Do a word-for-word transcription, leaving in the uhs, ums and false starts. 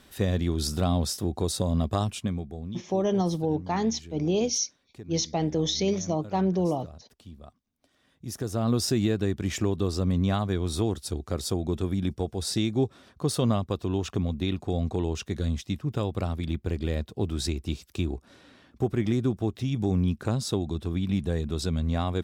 Foren els volcans Pallers i Espantaocells del Camp d'Olot. Izkazalo se je, da je prišlo do zamenjave vzorcev, kar so ugotovili po posegu, ko so na patološkem oddelku Onkološkega inštituta opravili pregled odvzetih tkiv. Po pregledu poti bolnika so ugotovili, da je do zamenjave